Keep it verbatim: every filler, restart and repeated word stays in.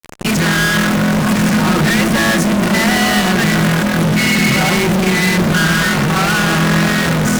Earth as heaven, right here in my heart.